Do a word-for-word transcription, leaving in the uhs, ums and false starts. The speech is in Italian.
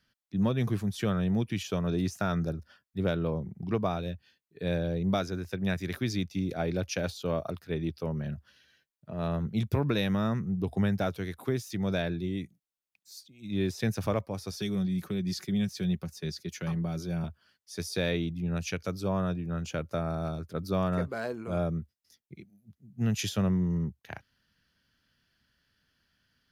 il modo in cui funzionano i mutui, ci sono degli standard a livello globale, eh, in base a determinati requisiti hai l'accesso al credito o meno. Um, il problema documentato è che questi modelli, senza farlo apposta, seguono di quelle discriminazioni pazzesche, cioè in base a se sei di una certa zona, di una certa altra zona. Che bello. Um, non ci sono